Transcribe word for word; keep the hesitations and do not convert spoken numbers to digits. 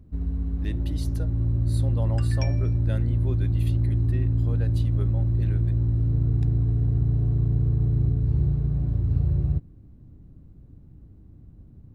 Les pistes sont dans l'ensemble d'un niveau de difficulté relativement élevé.